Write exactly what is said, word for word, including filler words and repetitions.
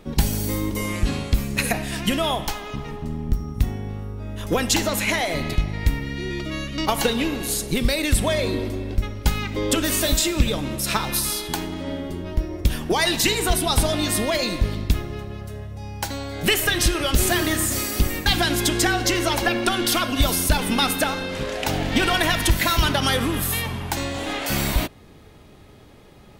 You know, when Jesus heard of the news, he made his way to the centurion's house. While Jesus was on his way, this centurion sent his servants to tell Jesus that don't trouble yourself, master. You don't have to come under my roof.